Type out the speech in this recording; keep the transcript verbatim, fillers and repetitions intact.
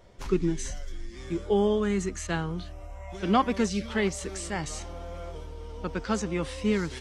Goodness, you always excelled, but not because you craved success, but because of your fear of